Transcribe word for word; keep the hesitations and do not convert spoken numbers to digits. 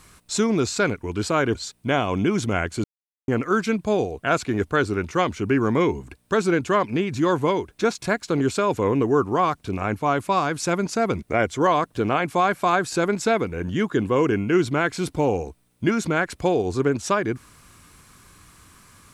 Soon the Senate will decide if. Now Newsmax is an urgent poll asking if President Trump should be removed. President Trump needs your vote. Just text on your cell phone the word ROCK to nine five five seven seven. That's ROCK to nine five five seven seven, and you can vote in Newsmax's poll. Newsmax polls have been cited.